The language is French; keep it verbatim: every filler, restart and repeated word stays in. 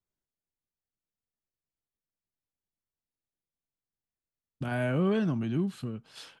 Bah ouais, ouais, non mais de ouf. euh.